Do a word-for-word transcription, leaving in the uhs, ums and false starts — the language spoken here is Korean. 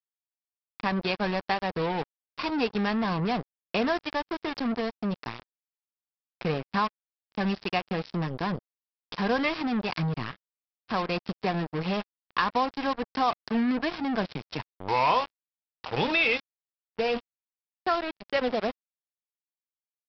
감기에 걸렸다가도 찬 얘기만 나오면 에너지가 솟을 정도였으니까. 그래서 정희 씨가 결심한 건 결혼을 하는 게 아니라 서울에 직장을 구해 아버지로부터 독립을 하는 것이었죠. 뭐? 독립? 네, 서울에 직장을 잡았